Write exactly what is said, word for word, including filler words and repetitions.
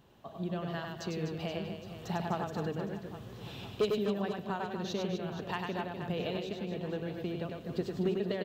You don't have to pay to have products delivered. If you don't like the product or the shade, you don't have to pack it up and pay any shipping or delivery fee. Don't just leave it there.